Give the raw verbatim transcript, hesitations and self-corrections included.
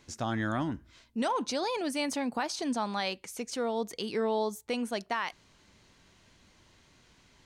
Just on your own? No, Jillian was answering questions on like six-year-olds, eight-year-olds, things like that.